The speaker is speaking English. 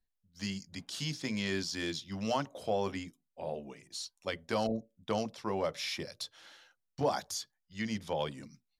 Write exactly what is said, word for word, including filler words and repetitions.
the the key thing is is you want quality always. Like don't don't throw up shit, but you need volume.